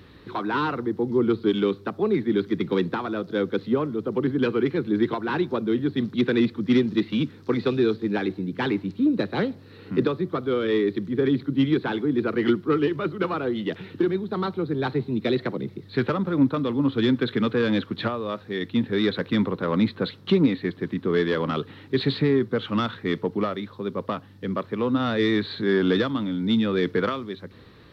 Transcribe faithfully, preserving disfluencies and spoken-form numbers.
Dijo hablar, me pongo los, los tapones de los que te comentaba la otra ocasión, los tapones de las orejas, les dejo hablar y cuando ellos empiezan a discutir entre sí, porque son de dos centrales sindicales distintas, ¿sabes? Mm. Entonces cuando eh, se empiezan a discutir yo salgo y les arreglo el problema, es una maravilla. Pero me gustan más los enlaces sindicales japoneses. Se estarán preguntando algunos oyentes que no te hayan escuchado hace quince días aquí en Protagonistas, ¿quién es este Tito B. Diagonal? Es ese personaje popular, hijo de papá. En Barcelona es, eh, le llaman el niño de Pedralbes.